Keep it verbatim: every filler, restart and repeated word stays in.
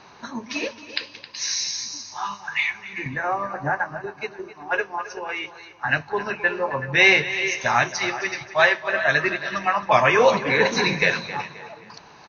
Okay, ഞാൻ ആലോചിക്ക നാല് മാസമായി അനക്കൊന്നും ഇല്ലല്ലോ റബ്ബേ, സ്കാൻ ചെയ്യുമ്പോ നിപ്പായെ പോലെ തലതിരിച്ചൊന്നും വേണം പറയോ പേടിച്ചിരിക്കാനും.